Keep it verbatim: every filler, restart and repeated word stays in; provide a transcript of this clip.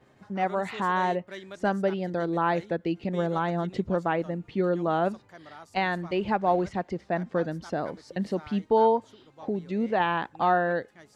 never had somebody in their life that they can rely on to provide them pure love, and they have always had to fend for themselves. And so people who do that are